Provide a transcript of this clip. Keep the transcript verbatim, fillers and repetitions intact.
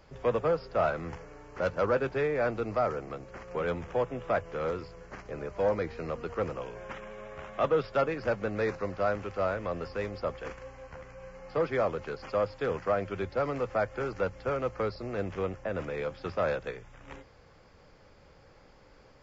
For the first time, that heredity and environment were important factors in the formation of the criminal. Other studies have been made from time to time on the same subject. Sociologists are still trying to determine the factors that turn a person into an enemy of society.